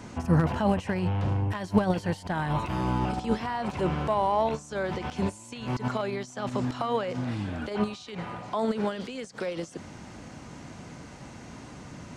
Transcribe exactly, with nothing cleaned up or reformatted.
through her poetry as well as her style. If you have the balls or the conceit to call yourself a poet, then you should only want to be as great as the